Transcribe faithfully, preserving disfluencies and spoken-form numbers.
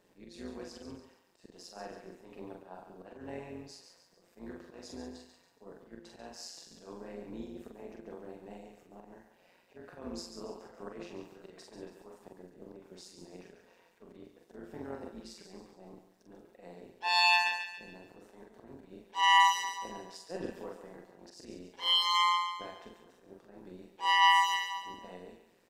Use your wisdom to decide if you're thinking about letter names, or finger placement, or ear test, do, re, mi for major, do, re, me for minor. Here comes the little preparation for the extended fourth finger, the only for C major. It'll be a third finger on the E string playing the note A, and then fourth finger playing B, and then extended fourth finger playing C, back to fourth finger playing B, and A,